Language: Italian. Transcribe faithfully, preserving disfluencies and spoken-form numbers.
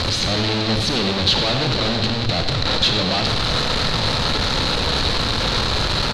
L'eliminazione della squadra tra la puntata sulla base